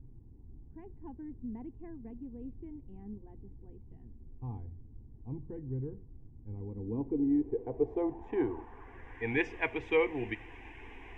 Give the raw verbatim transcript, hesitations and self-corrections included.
Craig covers Medicare regulation and legislation. Hi, I'm Craig Ritter, and I want to welcome you to episode two. In this episode, we'll be